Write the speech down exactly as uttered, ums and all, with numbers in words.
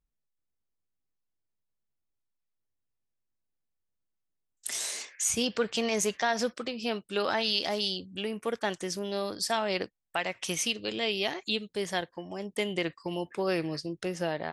Sí, porque en ese caso, por ejemplo, ahí, ahí lo importante es uno saber para qué sirve la I A y empezar como a entender cómo podemos empezar